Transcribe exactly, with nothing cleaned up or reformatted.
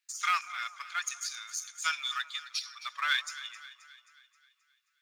Странно потратить, э, специальную ракету, чтобы направить и